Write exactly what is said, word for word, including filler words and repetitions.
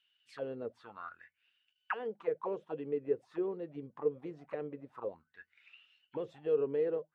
nazionale, anche a costo di mediazione e di improvvisi cambi di fronte. Monsignor Romero